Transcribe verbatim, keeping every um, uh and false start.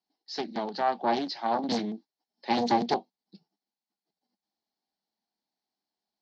食油炸鬼炒麵艇仔粥